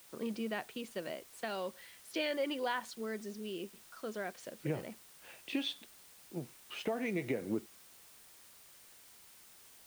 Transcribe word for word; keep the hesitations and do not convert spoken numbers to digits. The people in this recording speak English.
do that piece of it. So Stan, any last words as we close our episode for yeah. today? Just starting again with